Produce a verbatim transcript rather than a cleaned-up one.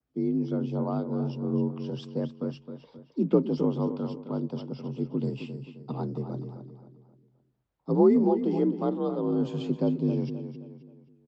pins, argelagues, brucs, estepes i totes les altres plantes que se'ls hi coneix, a banda i banda. Avui molta gent parla de la necessitat de gestió.